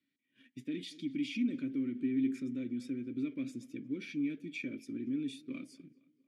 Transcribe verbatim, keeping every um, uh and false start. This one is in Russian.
Исторические причины, которые привели к созданию Совета Безопасности, больше не отвечают современной ситуации.